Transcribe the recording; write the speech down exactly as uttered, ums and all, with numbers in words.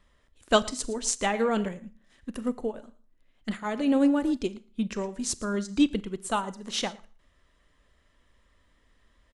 He felt his horse stagger under him with the recoil, and hardly knowing what he did, he drove his spurs deep into its sides with a shout.